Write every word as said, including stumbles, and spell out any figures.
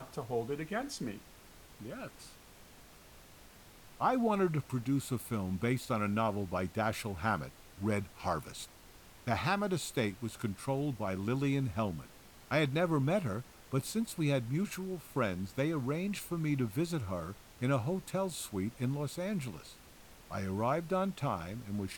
to hold it against me. Yes. I wanted to produce a film based on a novel by Dashiell Hammett, Red Harvest. The Hammett estate was controlled by Lillian Hellman. I had never met her, but since we had mutual friends, they arranged for me to visit her in a hotel suite in Los Angeles. I arrived on time and was